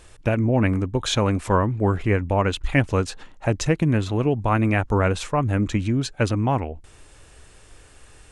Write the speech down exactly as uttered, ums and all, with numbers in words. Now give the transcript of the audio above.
That morning, the bookselling firm where he had bought his pamphlets had taken his little binding apparatus from him to use as a model.